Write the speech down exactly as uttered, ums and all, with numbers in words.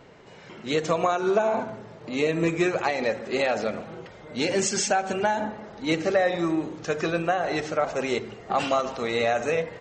የተሟላ የምግብ አይነት የያዘ ነው። የእንስሳትና የተለያዩ ተክልና የፍራፍሬ አሟልቶ የያዘ